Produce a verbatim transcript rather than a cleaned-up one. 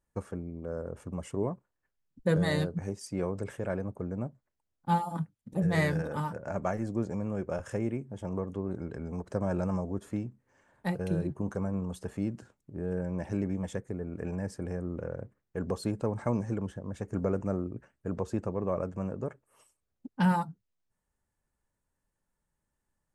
في ال- في المشروع، آه، تمام. بحيث يعود الخير علينا كلنا. اه، تمام. آه، اه، هبقى عايز جزء منه يبقى خيري عشان برضو ال- المجتمع اللي أنا موجود فيه آه، اكيد. يكون كمان مستفيد. آه، نحل بيه مشاكل ال- الناس اللي هي ال- البسيطة، ونحاول نحل مشا- مشاكل بلدنا ال- البسيطة برضو على قد ما نقدر. اه،